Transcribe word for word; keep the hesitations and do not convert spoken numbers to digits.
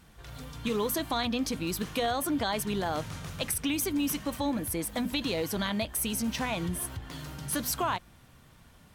You'll also find interviews with girls and guys we love, exclusive music performances and videos on our next season trends. Subscribe.